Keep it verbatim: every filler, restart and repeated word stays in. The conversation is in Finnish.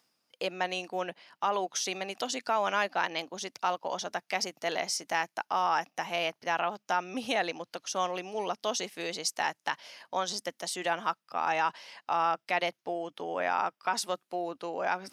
en mä niin kuin aluksi, meni tosi kauan aikaa ennen kuin sit alkoi osata käsittelee sitä, että a, että hei, että pitää rauhoittaa mieli, mutta kun se oli mulla tosi fyysistä, että on se sitten, että sydän hakkaa ja a, kädet puutuu ja kasvot puutuu ja